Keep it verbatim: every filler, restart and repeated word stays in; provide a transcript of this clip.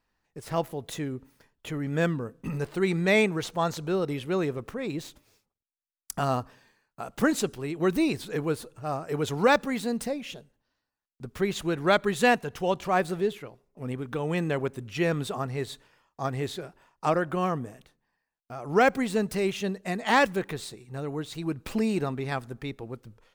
It's helpful to, to remember the three main responsibilities, really, of a priest, uh, uh, principally, were these. It was, uh, it was representation. The priest would represent the twelve tribes of Israel when he would go in there with the gems on his, on his uh, outer garment. Uh, representation and advocacy. In other words, he would plead on behalf of the people with the